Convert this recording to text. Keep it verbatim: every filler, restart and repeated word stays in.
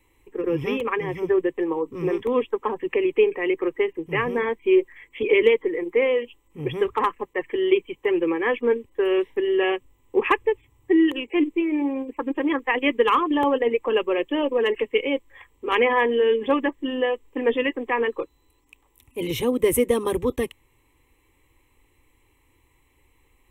تكنولوجي معناها في جوده المنتوج، تلقاها في الكاليتي نتاع لي بروسيس نتاعنا، في في الات الانتاج، باش تلقاها حتى في لي سيستيم دو مانجمنت، في وحتى في الكاليتي نحب نسميها نتاع اليد العامله ولا لي كولابوراتور ولا الكفاءات، معناها الجوده في في المجالات نتاعنا الكل. الجوده زاده مربوطه